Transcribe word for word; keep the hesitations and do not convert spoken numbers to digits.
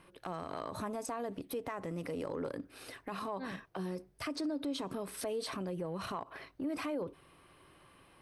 呃皇家加勒比最大的那个邮轮，然后、嗯、呃他真的对小朋友非常的友好，因为他有